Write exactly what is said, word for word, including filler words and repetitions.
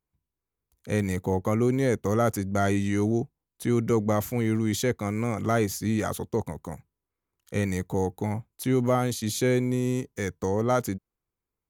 Ẹnì kọ̀ọ̀kan ló ní ẹ̀tọ́ láti gba iye owó tí ó dọ́gba fún irú iṣẹ́ kan náà láìsí ìyàsọ́tọ̀ kankan. Ẹnì kọ̀ọ̀kan tí ó bá ń ṣiṣẹ́ ní ẹ̀tọ́ láti